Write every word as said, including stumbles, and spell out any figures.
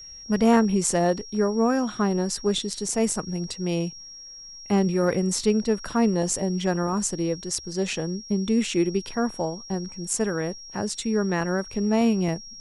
"Madame," he said, "your Royal Highness wishes to say something to me, and your instinctive kindness and generosity of disposition induce you to be careful and considerate as to your manner of conveying it.